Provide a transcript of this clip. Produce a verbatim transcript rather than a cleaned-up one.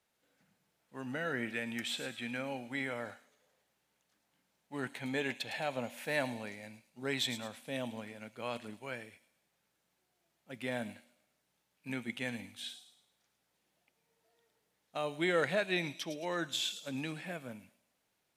were married and you said, you know, we are we're committed to having a family and raising our family in a godly way. Again, new beginnings. Uh, we are heading towards a new heaven